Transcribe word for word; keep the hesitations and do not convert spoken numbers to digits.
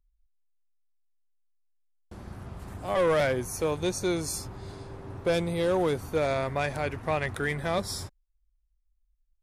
Alright, so this is Ben here with uh, my hydroponic greenhouse.